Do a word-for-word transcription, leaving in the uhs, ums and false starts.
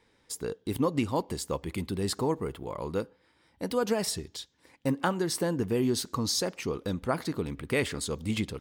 if not the hottest topic in today's corporate world, and to address it and understand the various conceptual and practical implications of digital